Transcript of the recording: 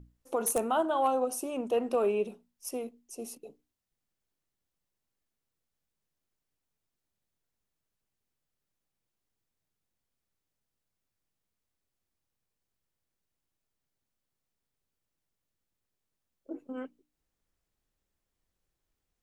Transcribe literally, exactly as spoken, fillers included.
por semana o algo así intento ir. Sí, sí, sí. Ujú.